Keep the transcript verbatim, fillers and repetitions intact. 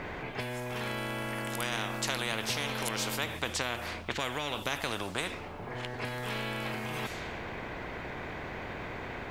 Wow, totally out of tune chorus effect, but uh, if I roll it back a little bit,